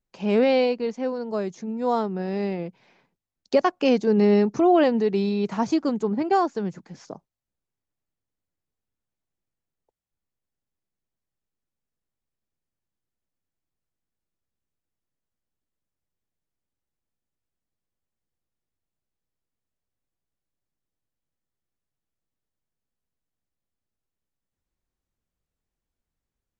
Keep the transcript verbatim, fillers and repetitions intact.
계획을 세우는 거의 중요함을 깨닫게 해주는 프로그램들이 다시금 좀 생겨났으면 좋겠어.